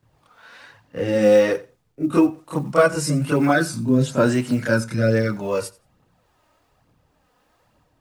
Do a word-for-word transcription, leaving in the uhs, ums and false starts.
É, o que eu, que eu- prato assim, que eu mais gosto de fazer aqui em casa, que a galera gosta.